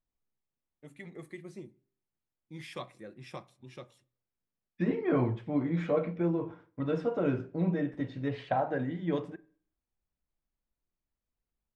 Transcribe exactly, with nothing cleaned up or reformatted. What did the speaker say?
Eu fiquei, eu fiquei, tipo assim, em choque, tá ligado? Em choque, em choque. Sim, meu, tipo, em choque pelo, por dois fatores. Um dele ter te deixado ali e outro.